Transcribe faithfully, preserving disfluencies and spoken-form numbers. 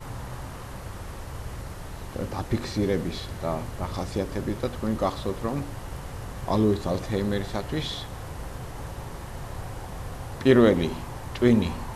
დაფიქსირების და დახასიათებით და თქვენ გახსოვთ რომ ალოის ალცჰაიმერისათვის პირველი ტვინი